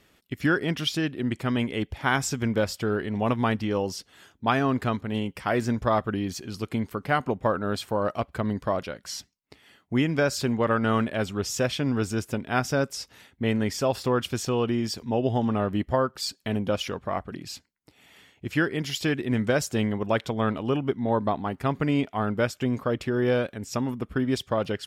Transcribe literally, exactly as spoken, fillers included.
If you're interested in becoming a passive investor in one of my deals, my own company, Kaizen Properties, is looking for capital partners for our upcoming projects. We invest in what are known as recession-resistant assets, mainly self-storage facilities, mobile home and R V parks, and industrial properties. If you're interested in investing and would like to learn a little bit more about my company, our investing criteria, and some of the previous projects